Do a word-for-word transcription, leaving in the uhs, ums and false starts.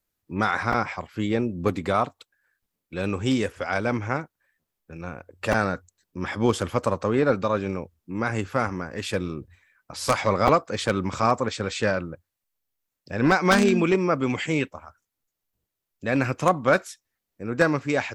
معها حرفيا بودي جارد، لأنه هي في عالمها لأنها كانت محبوسة لفترة طويلة لدرجة أنه ما هي فاهمة إيش الصح والغلط، إيش المخاطر، إيش الأشياء اللي يعني ما ما هي ملمة بمحيطها، لأنها تربت إنه دائما في أحد